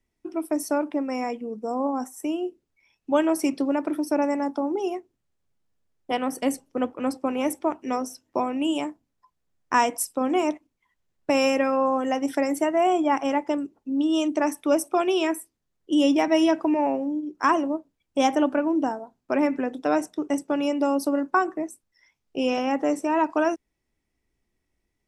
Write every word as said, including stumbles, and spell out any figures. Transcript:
Un profesor que me ayudó así. Bueno, sí, tuve una profesora de anatomía que nos, es- no- nos ponía, expo- nos ponía a exponer, pero la diferencia de ella era que mientras tú exponías y ella veía como un, algo, ella te lo preguntaba. Por ejemplo, tú estabas expo- exponiendo sobre el páncreas y ella te decía, "Ah, la cola